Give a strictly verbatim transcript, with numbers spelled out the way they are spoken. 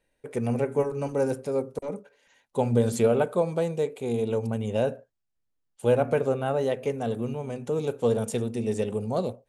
que no me recuerdo el nombre de este doctor, convenció a la Combine de que la humanidad fuera perdonada, ya que en algún momento les podrían ser útiles de algún modo.